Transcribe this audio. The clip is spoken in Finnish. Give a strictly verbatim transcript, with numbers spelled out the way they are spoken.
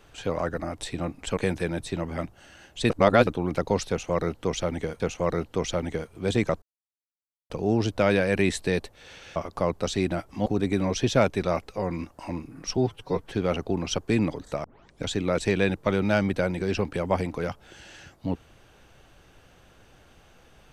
Se on aikana, että siinä on, se on kenteinen, että siinä on vähän. Sitten on käytetty niitä kosteusvaurioita tuossa ainakin, tuossa ainakin vesikatto uusitaan ja eristeet kautta siinä. Kuitenkin nuo sisätilat on, on suhtkot hyvässä kunnossa pinnoiltaan. Ja sillä siellä ei paljon näe mitään niin isompia vahinkoja. Mut